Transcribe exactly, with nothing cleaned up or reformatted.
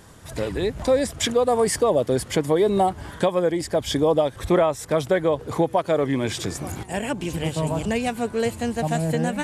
Wtedy to jest przygoda wojskowa, to jest przedwojenna, kawaleryjska przygoda, która z każdego chłopaka robi mężczyznę. Robi wrażenie. No ja w ogóle jestem zafascynowany.